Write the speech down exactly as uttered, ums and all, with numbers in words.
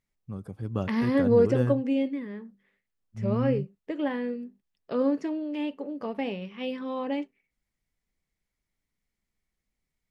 Ngồi cà phê bệt tới À, cỡ ngồi nửa trong đêm. công viên ấy hả? Trời Ừm, ơi, tức là ờ trông nghe cũng có vẻ hay ho đấy.